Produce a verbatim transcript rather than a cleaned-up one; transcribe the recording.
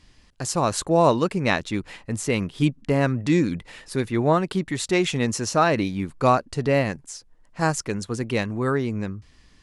I saw a squaw looking at you and saying, "Heap damn dude." So if you want to keep your station in society, you've got to dance. Haskins was again worrying them.